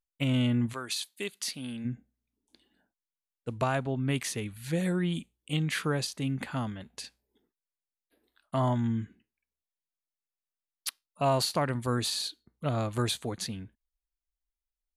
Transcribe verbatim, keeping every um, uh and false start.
in verse fifteen, the Bible makes a very interesting comment. Um, I'll start in verse uh, verse fourteen.